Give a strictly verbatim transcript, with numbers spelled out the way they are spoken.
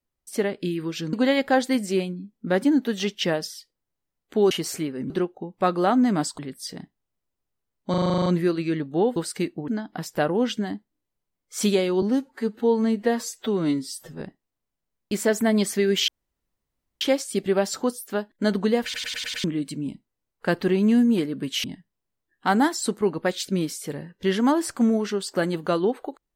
и его жены гуляли каждый день в один и тот же час по счастливой руку по главной Москве улице. Он, он вел ее Любовской улице, осторожно, сияя улыбкой полной достоинства и сознание своего счастья и превосходства над гулявшими людьми, которые не умели быть. Она, супруга почтмейстера, прижималась к мужу, склонив головку